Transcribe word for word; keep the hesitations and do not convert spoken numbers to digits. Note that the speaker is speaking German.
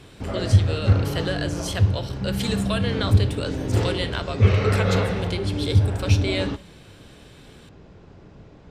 positive Fälle. Also ich habe auch äh, viele Freundinnen auf der Tour, also Freundinnen, aber gute Bekanntschaften, mit denen ich mich echt gut verstehe.